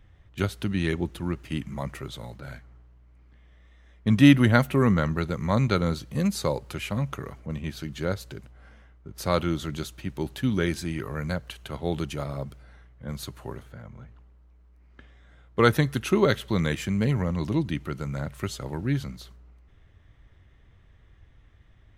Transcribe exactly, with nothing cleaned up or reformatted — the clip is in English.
just to be able to repeat mantras all day. Indeed, we have to remember that Mandana's insult to Shankara when he suggested that sadhus are just people too lazy or inept to hold a job and support a family. But I think the true explanation may run a little deeper than that for several reasons.